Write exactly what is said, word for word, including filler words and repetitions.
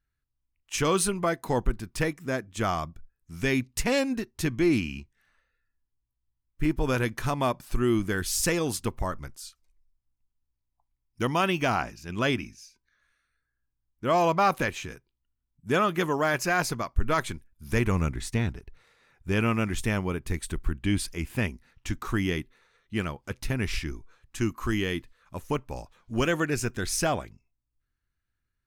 chosen by corporate to take that job, they tend to be people that had come up through their sales departments. They're money guys and ladies. They're all about that shit. They don't give a rat's ass about production. They don't understand it. They don't understand what it takes to produce a thing, to create, you know, a tennis shoe, to create a football, whatever it is that they're selling.